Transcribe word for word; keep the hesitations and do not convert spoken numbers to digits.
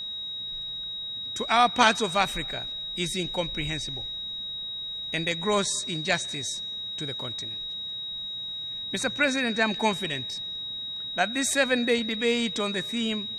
to our parts of Africa is incomprehensible and a gross injustice to the continent. Mister President, I'm confident that this seven-day debate on the theme